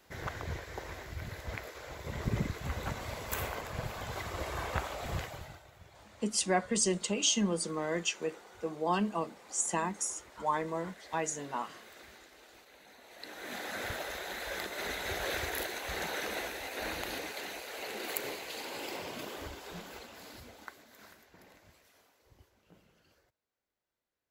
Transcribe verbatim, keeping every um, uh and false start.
Its representation was merged with the one of Saxe-Weimar-Eisenach.